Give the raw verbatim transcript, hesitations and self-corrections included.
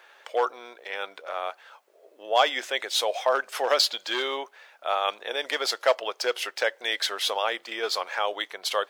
important, and uh, why you think it's so hard for us to do, um, and then give us a couple of tips or techniques or some ideas on how we can start.